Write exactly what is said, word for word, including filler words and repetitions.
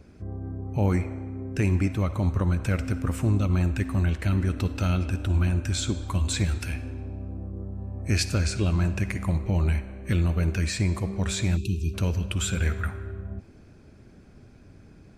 Hoy te invito a comprometerte profundamente con el cambio total de tu mente subconsciente. Esta es la mente que compone el noventa y cinco por ciento de todo tu cerebro.